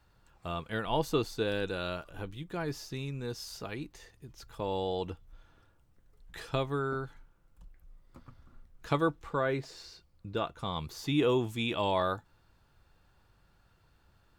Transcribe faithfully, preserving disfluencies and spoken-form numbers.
Um, Aaron also said, uh, have you guys seen this site? It's called cover cover price dot com. C O V R